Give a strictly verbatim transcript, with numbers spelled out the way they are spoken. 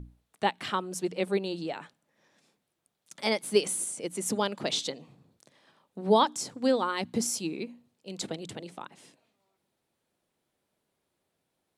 that comes with every new year. And it's this, it's this one question. What will I pursue in twenty twenty-five?